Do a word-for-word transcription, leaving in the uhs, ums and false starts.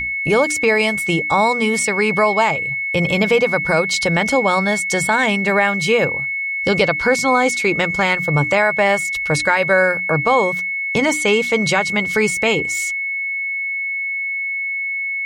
You'll experience the all-new Cerebral Way, an innovative approach to mental wellness designed around you. You'll get a personalized treatment plan from a therapist, prescriber, or both in a safe and judgment-free space.